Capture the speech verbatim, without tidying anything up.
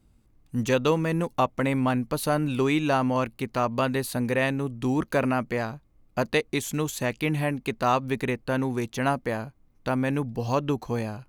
ਜਦੋਂ ਮੈਨੂੰ ਆਪਣੇ ਮਨਪਸੰਦ ਲੁਈ l'Amour ਕਿਤਾਬਾਂ ਦੇ ਸੰਗ੍ਰਹਿ ਨੂੰ ਦੂਰ ਕਰਨਾ ਪਿਆ ਅਤੇ ਇਸ ਨੂੰ ਸੈਕਿੰਡ ਹੈਂਡ ਕਿਤਾਬ ਵਿਕਰੇਤਾ ਨੂੰ ਵੇਚਣਾ ਪਿਆ ਤਾਂ ਮੈਨੂੰ ਬਹੁਤ ਦੁੱਖ ਹੋਇਆ।